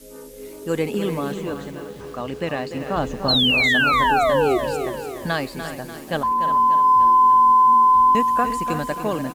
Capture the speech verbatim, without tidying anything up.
joiden ilmaan syöksevä uhka oli peräisin kaasukammioissa murhatuista miehistä, naisista ja lapsista. Nyt kaksikymmentäkolme